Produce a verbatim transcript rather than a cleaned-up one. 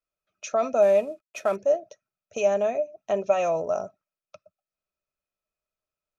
trombone, trumpet, piano, and viola.